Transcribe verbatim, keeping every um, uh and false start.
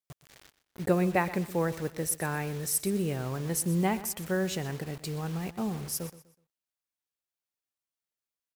going back and forth with this guy in the studio, and this next version I'm going to do on my own. So